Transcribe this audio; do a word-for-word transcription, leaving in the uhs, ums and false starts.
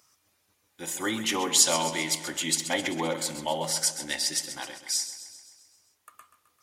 The three George Sowerbys produced major works on molluscs and their systematics.